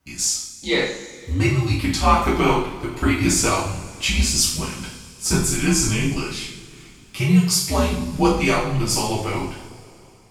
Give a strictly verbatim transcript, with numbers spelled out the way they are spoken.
Yes. Maybe we could talk about the previous album, Jesus Wind, since it is in English. Can you explain what the album is all about?